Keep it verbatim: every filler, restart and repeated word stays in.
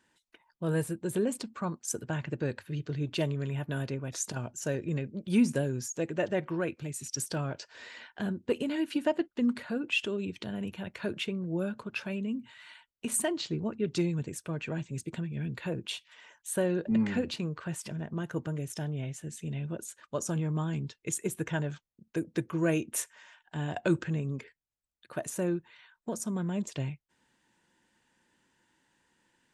Well, there's a, there's a list of prompts at the back of the book for people who genuinely have no idea where to start. So, you know, use those. They're, they're, they're great places to start. Um, but, you know, if you've ever been coached or you've done any kind of coaching work or training, essentially what you're doing with exploratory writing is becoming your own coach. So mm. a coaching question, like Michael Bungay-Stanier says, you know, what's what's on your mind is, is the kind of the, the great uh, opening. So what's on my mind today?